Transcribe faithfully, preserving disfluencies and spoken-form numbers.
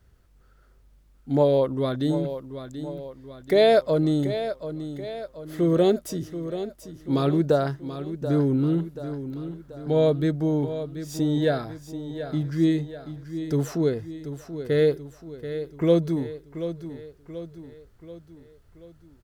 Mo duading ke oni Floranti Maluda beonu mo bebo sinya idwe tofue ke Clodu